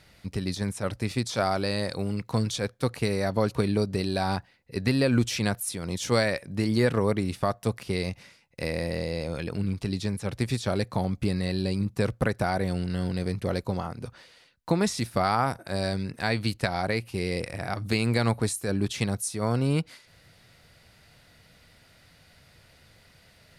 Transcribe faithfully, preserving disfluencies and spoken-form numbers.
intelligenza artificiale un concetto che a volte è quello della, delle allucinazioni, cioè degli errori di fatto che eh, un'intelligenza artificiale compie nell'interpretare un, un eventuale comando. Come si fa ehm, a evitare che avvengano queste allucinazioni?